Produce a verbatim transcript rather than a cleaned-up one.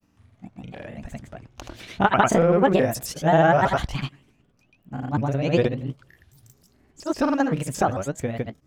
Thanks, buddy. Alright, so what gets uh, one was really good. Still some of them we can sell, so that's good.